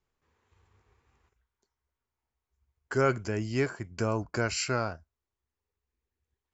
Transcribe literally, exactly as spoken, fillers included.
как доехать до алкаша